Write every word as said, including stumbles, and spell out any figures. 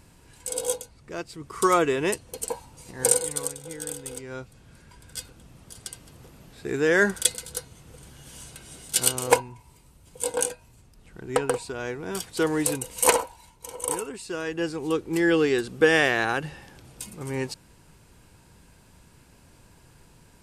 It's got some crud in it. Here, you know, in here in the, uh, see there? Um, try the other side. Well, for some reason, the other side doesn't look nearly as bad. I mean, it's